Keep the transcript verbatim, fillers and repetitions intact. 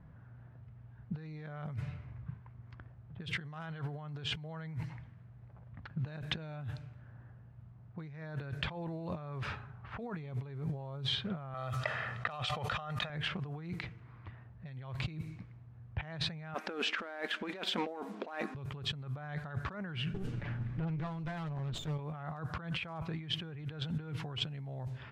The uh, just to remind everyone this morning that uh, we had a total of forty, I believe it was, uh, gospel contacts for the week, and y'all keep passing out those tracts. We got some more black booklets in the back. Our printer's done gone down on us, so our, our print shop that used to do it, he doesn't do it for us anymore.